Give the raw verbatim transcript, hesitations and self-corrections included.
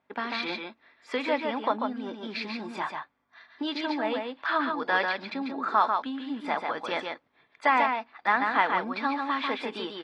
八时，随着点火命令一声令下，昵称为胖五的长征五号 B运载火箭在南海文昌发射基地